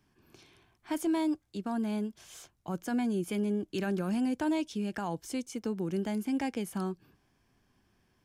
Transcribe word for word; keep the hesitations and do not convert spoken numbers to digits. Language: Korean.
하지만 이번엔 어쩌면 이제는 이런 여행을 떠날 기회가 없을지도 모른다는 생각에서